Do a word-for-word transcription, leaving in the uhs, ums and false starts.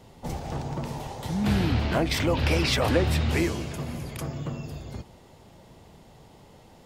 Hmm, nice location. Let's build.